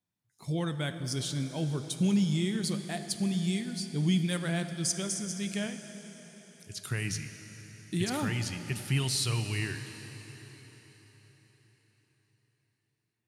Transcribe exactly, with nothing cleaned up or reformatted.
quarterback position in over twenty years or at twenty years that we've never had to discuss this, D K? It's crazy. It's yeah. crazy. It feels so weird.